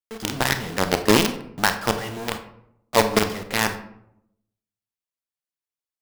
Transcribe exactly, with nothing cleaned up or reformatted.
chỉ ba nghìn đồng một ký mà không ai mua. Ông Linh Nhân Cam